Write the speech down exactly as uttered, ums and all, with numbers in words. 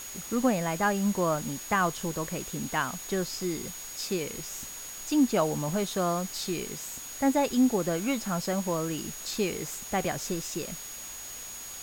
如果你来到英国，你到处都可以听到，就是 Cheers。敬酒我们会说 Cheers， 但在英国的日常生活里 Cheers 代表谢谢。